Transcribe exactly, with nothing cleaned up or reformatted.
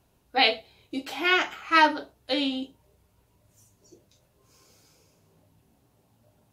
right? You can't have a